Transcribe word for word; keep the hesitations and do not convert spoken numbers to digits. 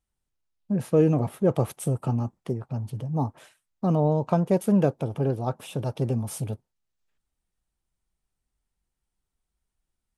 でそういうのがやっぱ普通かなっていう感じで、まあ、あの、簡潔にだったらとりあえず握手だけでもする